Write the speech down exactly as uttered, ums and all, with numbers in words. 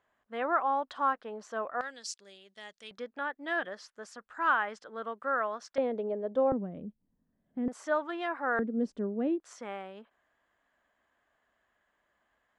They were all talking so earnestly that they did not notice the surprised little girl standing in the doorway, and Sylvia heard Mister Waite say,